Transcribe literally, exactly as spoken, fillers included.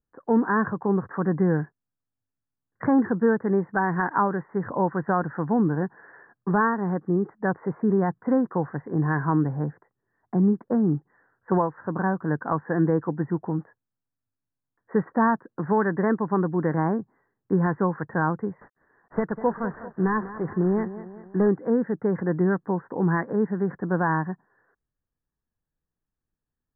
onaangekondigd voor de deur. Geen gebeurtenis waar haar ouders zich over zouden verwonderen, ware het niet dat Cecilia twee koffers in haar handen heeft, en niet één, zoals gebruikelijk als ze een week op bezoek komt. Ze staat voor de drempel van de boerderij, die haar zo vertrouwd is, zet de koffers naast zich neer, leunt even tegen de deurpost om haar evenwicht te bewaren,